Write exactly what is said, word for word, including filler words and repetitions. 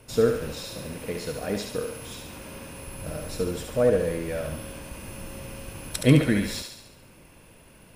surface in the case of icebergs. Uh, so there's quite a um, increase